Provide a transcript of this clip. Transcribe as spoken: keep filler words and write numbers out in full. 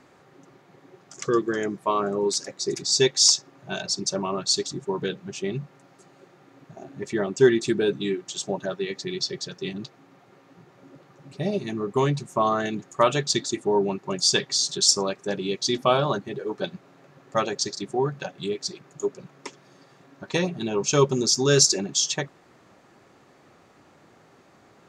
program files x eighty-six uh, since I'm on a sixty-four bit machine. Uh, if you're on thirty-two bit, you just won't have the x eighty-six at the end. Okay, and we're going to find Project sixty-four one point six. Just select that E X E file and hit open. project sixty-four dot E X E. Open. Okay, and it'll show up in this list, and it's checked